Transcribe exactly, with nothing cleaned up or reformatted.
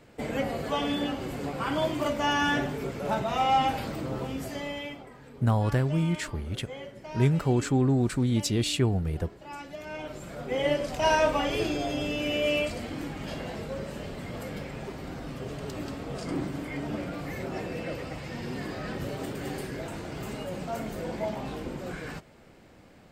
脑袋微垂着，领口处露出一截秀美的。